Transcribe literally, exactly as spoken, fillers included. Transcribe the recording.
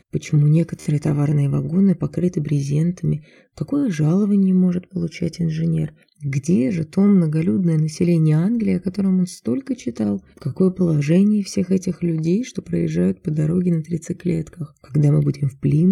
почему некоторые товарные вагоны покрыты брезентами, какое жалование может получать инженер, где же то многолюдное население Англии, о котором он столько читал, какое положение всех этих людей, что проезжают по дороге на тридцатиклетках, когда мы будем в Плимуте,